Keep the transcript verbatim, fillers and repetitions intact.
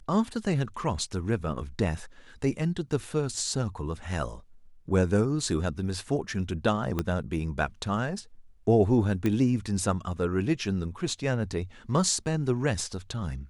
After they had crossed the river of death, they entered the first circle of hell, where those who had the misfortune to die without being baptized, or who had believed in some other religion than Christianity, must spend the rest of time.